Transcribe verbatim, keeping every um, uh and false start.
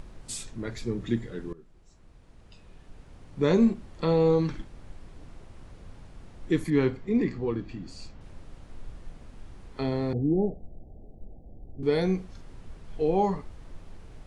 maximum click algorithms. Then, um, if you have inequalities uh, here, then or